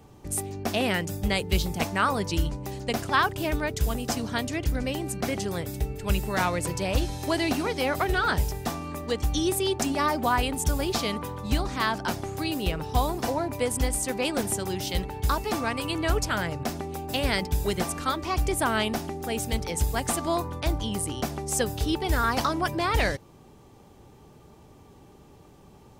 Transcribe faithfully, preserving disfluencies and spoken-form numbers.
and night vision technology, the Cloud Camera twenty-two hundred remains vigilant twenty-four hours a day, whether you're there or not. With easy D I Y installation, you'll have a premium home or business surveillance solution up and running in no time. And with its compact design, placement is flexible and easy. So keep an eye on what matters.